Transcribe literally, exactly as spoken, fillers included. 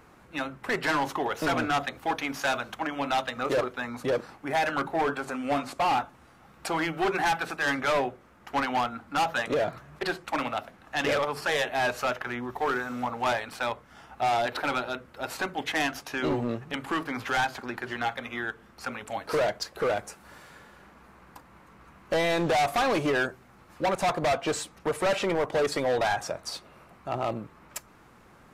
you know, pretty general score, seven nothing, fourteen seven, twenty-one nothing, those yep. sort of things. Yep. We had him record just in one spot, so he wouldn't have to sit there and go twenty-one nothing. Yeah. It's just twenty-one nothing. And yep. he'll say it as such because he recorded it in one way. And so uh, it's kind of a, a, a simple chance to mm-hmm. improve things drastically because you're not going to hear so many points. Correct, correct. And uh, finally here, I want to talk about just refreshing and replacing old assets. Um,